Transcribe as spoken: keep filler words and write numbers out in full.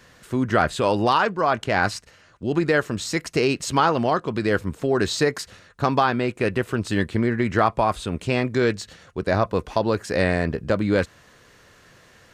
Food drive. So a live broadcast. We'll be there from six to eight. Smile and Mark will be there from four to six. Come by, make a difference in your community. Drop off some canned goods with the help of Publix and W S